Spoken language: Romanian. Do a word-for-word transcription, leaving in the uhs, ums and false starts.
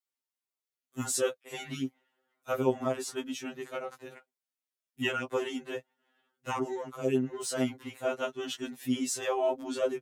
Însă Eli avea o mare slăbiciune de caracter. Era părinte, dar unul care nu s-a implicat atunci când fiii săi au abuzat de